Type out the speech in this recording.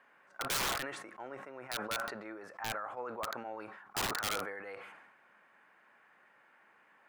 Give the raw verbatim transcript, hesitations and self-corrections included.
About finished. The only thing we have left to do is add our holy guacamole, avocado verde,